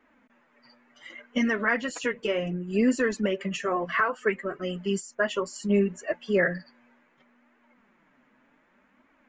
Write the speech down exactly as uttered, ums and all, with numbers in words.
In the registered game, users may control how frequently these special snoods appear.